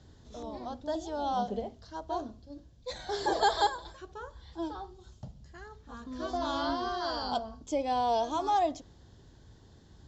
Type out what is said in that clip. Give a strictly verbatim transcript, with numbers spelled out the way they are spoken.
어,私はカバカバ? 카바? 카바. 아, 카바. 아, 제가 하마를